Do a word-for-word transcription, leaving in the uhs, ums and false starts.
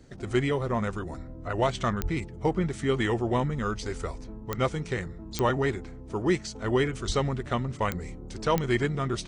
The video had on everyone. I watched on repeat, hoping to feel the overwhelming urge they felt, but nothing came, so I waited. For weeks, I waited for someone to come and find me, to tell me they didn't understand.